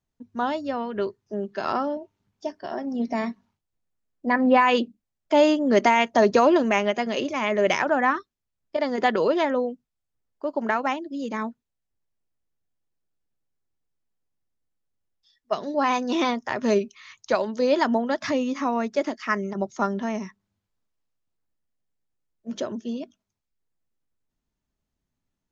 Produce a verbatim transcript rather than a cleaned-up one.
Mới vô được cỡ chắc cỡ nhiêu ta, năm giây, cái người ta từ chối lần bàn, người ta nghĩ là lừa đảo rồi đó, cái là người ta đuổi ra luôn, cuối cùng đâu có bán được cái gì đâu. Vẫn qua nha, tại vì trộm vía là môn đó thi thôi chứ thực hành là một phần thôi à. Trộm vía.